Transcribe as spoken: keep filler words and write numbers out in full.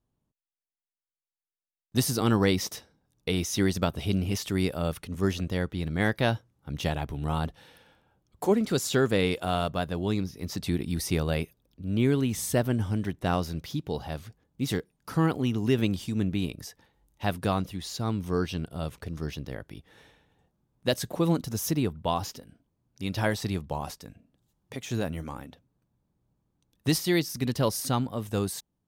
This is Unerased, a series about the hidden history of conversion therapy in America. I'm Jad Abumrad. According to a survey uh, by the Williams Institute at U C L A, nearly seven hundred thousand people have, these are currently living human beings, have gone through some version of conversion therapy. That's equivalent to the city of Boston, the entire city of Boston. Picture that in your mind. This series is going to tell some of those